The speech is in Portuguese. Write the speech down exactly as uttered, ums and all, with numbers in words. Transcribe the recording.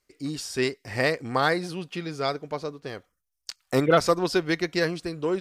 e ser re, mais utilizada com o passar do tempo. É engraçado você ver que aqui a gente tem dois,